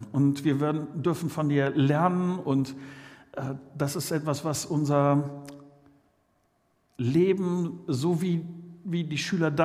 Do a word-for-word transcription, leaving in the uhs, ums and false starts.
Und wir werden, dürfen von dir lernen und äh, das ist etwas, was unser Leben, so wie, wie die Schüler